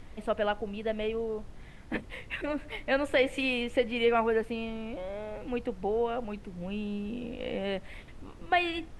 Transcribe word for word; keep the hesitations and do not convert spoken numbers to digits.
só pela comida, meio... Eu não sei se você diria uma coisa assim, muito boa, muito ruim, é... mas